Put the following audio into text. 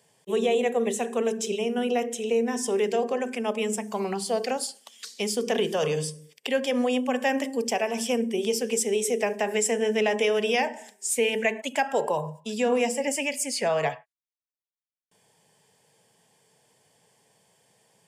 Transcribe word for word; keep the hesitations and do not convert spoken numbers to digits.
Voy a ir a conversar con los chilenos y las chilenas, sobre todo con los que no piensan como nosotros, en sus territorios. Creo que es muy importante escuchar a la gente y eso que se dice tantas veces desde la teoría se practica poco. Y yo voy a hacer ese ejercicio ahora.